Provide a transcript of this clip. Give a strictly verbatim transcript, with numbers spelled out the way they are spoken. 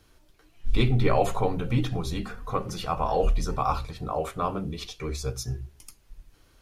Gegen die aufkommende Beatmusik konnten sich aber auch diese beachtlichen Aufnahmen nicht durchsetzen.